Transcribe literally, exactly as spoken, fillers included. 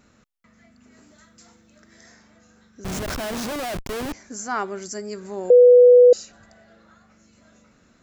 захожу а ты замуж за него